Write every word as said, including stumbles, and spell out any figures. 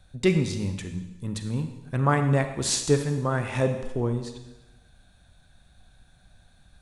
Dignity entered into me, and my neck was stiffened, my head poised.